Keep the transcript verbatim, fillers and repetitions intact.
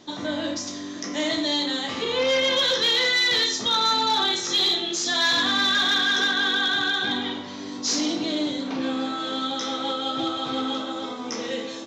first, and then I hear this voice inside singing.